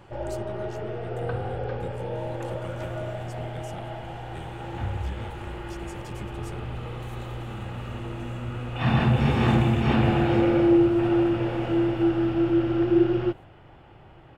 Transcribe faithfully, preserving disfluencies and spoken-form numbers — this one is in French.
Ça devrait jouer avec euh, deux vents très bas diagonales malgré ça. Et on dirait qu'il y a une petite incertitude que ça.